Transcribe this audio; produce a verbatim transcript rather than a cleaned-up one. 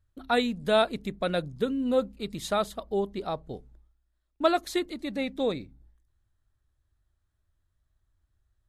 ay da iti panagdengeg iti sasao ti Apo. Malaksit iti daytoy.